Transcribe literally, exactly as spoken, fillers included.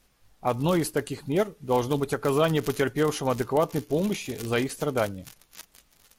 Одной из таких мер должно быть оказание потерпевшим адекватной помощи за их страдания.